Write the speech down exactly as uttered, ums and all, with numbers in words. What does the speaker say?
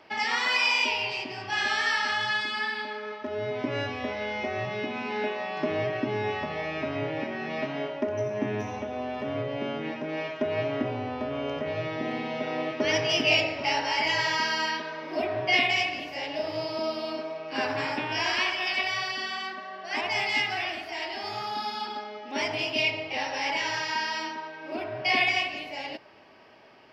ಮತಿಗೆಟ್ಟವರ ಹುಟ್ಟಡಗಿಸಲು ಅಹಂಕಾರಗಳ ಪತನಗೊಳಿಸಲು ಮತಿಗೆಟ್ಟವರ